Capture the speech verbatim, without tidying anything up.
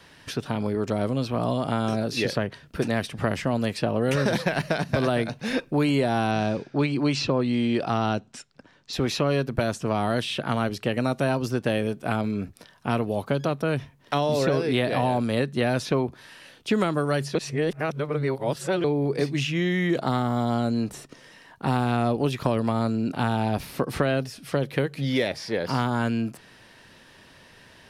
The time we were driving as well, uh, it's yeah. just like putting extra pressure on the accelerator. But like we uh, we we saw you at so we saw you at the Best of Irish, and I was gigging that day. That was the day that um, I had a walkout that day. Oh so, really? Yeah. yeah oh mate, yeah. So do you remember? Right. So, so it was you and. Uh, what did you call her, man? Uh, Fred Fred Cook. Yes, yes. And